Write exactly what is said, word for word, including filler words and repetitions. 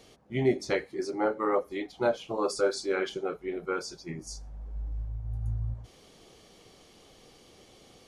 Unitec is a member of the International Association of Universities.